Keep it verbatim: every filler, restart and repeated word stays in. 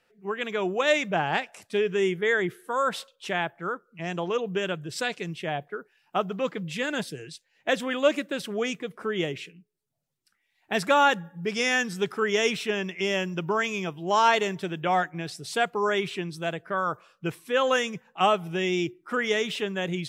We're going to go way back to the very first chapter and a little bit of the second chapter of the book of Genesis as we look at this week of creation. As God begins the creation in the bringing of light into the darkness, the separations that occur, the filling of the creation that He's